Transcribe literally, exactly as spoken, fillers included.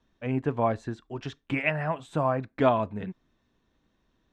any devices, or just getting outside gardening.